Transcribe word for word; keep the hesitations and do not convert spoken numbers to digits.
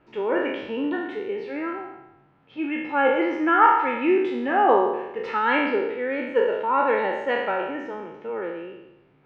restore the kingdom to Israel? He replied, it is not for you to know the times or periods that the Father has set by his own authority,